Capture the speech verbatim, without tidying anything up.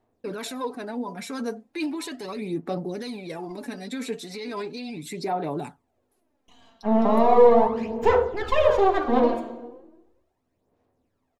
有的时候可能我们说的并不是德语本国的语言，我们可能就是直接用英语去交流了。哦，这样那这个说的合理。